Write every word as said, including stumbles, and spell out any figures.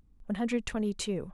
one hundred twenty-two.